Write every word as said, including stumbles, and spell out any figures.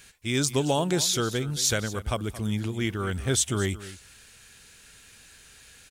He is the longest-serving Senate Republican leader in history.